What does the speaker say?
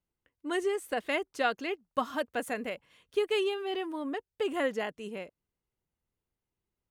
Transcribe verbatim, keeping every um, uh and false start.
مجھے سفید چاکلیٹ بہت پسند ہے کیونکہ یہ میرے منہ میں پگھل جاتی ہے۔